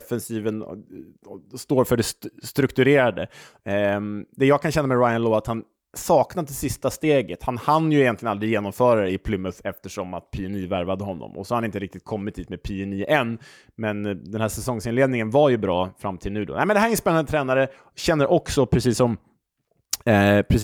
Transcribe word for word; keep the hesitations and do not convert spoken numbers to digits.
offensiven står för det st- strukturerade. Eh, det jag kan känna med Ryan Lowe att han saknar det sista steget. Han hann ju egentligen aldrig genomföra det i Plymouth eftersom att P and E värvade honom. Och så har han inte riktigt kommit hit med P and E än. Men den här säsongsinledningen var ju bra fram till nu då. Nej, men det här är en spännande tränare. Känner också, precis som, eh, precis